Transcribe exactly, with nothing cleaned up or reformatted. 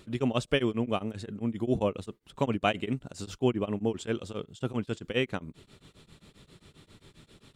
De kommer også bagud nogle gange, altså nogle af de gode hold, og så, så kommer de bare igen. Altså så scorer de bare nogle mål selv, og så, så kommer de så tilbage i kampen.